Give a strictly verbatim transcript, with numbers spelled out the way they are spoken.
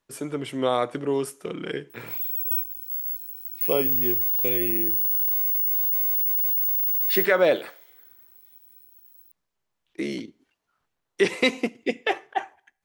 بس انت مش معتبره وسط ولا ايه؟ طيب طيب. شيكابالا. ايه.